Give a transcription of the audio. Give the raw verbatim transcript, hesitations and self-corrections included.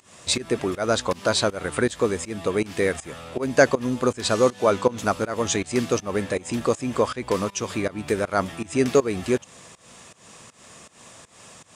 siete pulgadas con tasa de refresco de ciento veinte hercios. Cuenta con un procesador Qualcomm Snapdragon seiscientos noventa y cinco cinco G con ocho gigabytes de RAM y ciento veintiocho